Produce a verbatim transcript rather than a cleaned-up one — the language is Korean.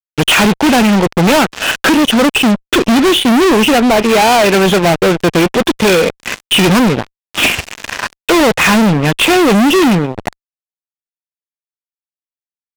잘 입고 다니는 거 보면 그래 저렇게 입, 입을 수 있는 옷이란 말이야 이러면서 막 되게 뿌듯해지긴 합니다. 또 다음은요 최은주님입니다.